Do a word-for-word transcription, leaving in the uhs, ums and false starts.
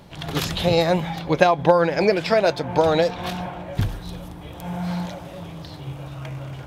this can without burning. I'm going to try not to burn it.